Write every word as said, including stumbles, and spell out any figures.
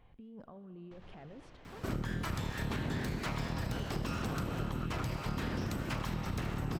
Being only a chemist?